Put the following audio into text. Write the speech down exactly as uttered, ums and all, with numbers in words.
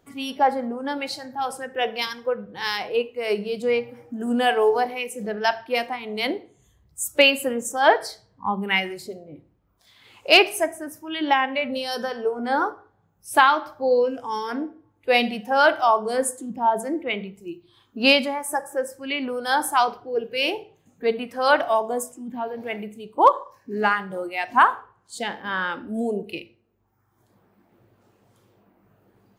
Three का जो lunar mission था उसमें प्रज्ञान को एक ये जो एक लूनर रोवर है इसे डेवलप किया था इंडियन स्पेस रिसर्च ऑर्गेनाइजेशन ने। It successfully landed near the lunar south pole on twenty-third August two thousand twenty-three। ये जो है सक्सेसफुली लूनर साउथ पोल पे twenty-third August two thousand twenty-three को लैंड हो गया था मून के।